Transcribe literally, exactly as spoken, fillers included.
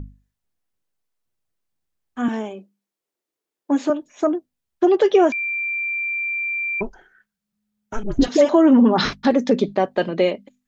はい。まあ、そ、その、その時は、あの、女性ホルモンはある時ってあったので、